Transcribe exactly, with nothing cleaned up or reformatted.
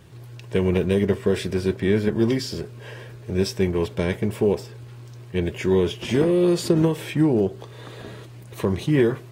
Then when that negative pressure disappears, it releases it. And this thing goes back and forth. And it draws just enough fuel from here